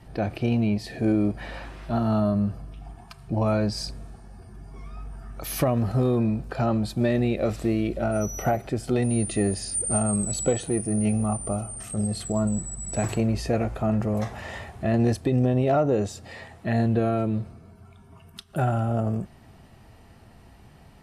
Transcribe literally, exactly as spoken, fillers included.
Dakinis, who um, was, from whom comes many of the uh, practice lineages, um, especially the Nyingmapa, from this one Dakini Serakandro, and there's been many others. And um, um,